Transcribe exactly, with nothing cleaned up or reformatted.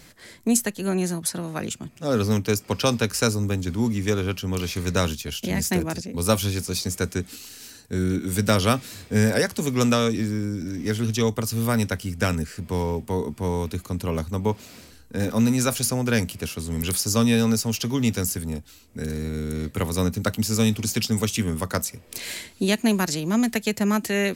nic takiego nie zaobserwowaliśmy. No, rozumiem, to jest początek, sezon będzie długi, wiele rzeczy może się wydarzyć jeszcze. Jak niestety, najbardziej. Bo zawsze się coś niestety wydarza. A jak to wygląda, jeżeli chodzi o opracowywanie takich danych po, po, po tych kontrolach? No bo one nie zawsze są od ręki, też rozumiem, że w sezonie one są szczególnie intensywnie yy, prowadzone, tym takim sezonie turystycznym właściwym, wakacje. Jak najbardziej. Mamy takie tematy,